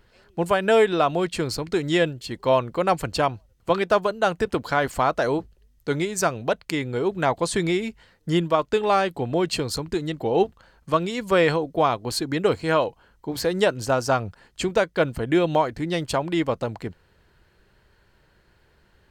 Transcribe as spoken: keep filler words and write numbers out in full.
Một vài nơi là môi trường sống tự nhiên chỉ còn có năm phần trăm và người ta vẫn đang tiếp tục khai phá tại Úc. Tôi nghĩ rằng bất kỳ người Úc nào có suy nghĩ, nhìn vào tương lai của môi trường sống tự nhiên của Úc và nghĩ về hậu quả của sự biến đổi khí hậu cũng sẽ nhận ra rằng chúng ta cần phải đưa mọi thứ nhanh chóng đi vào tầm kiểm.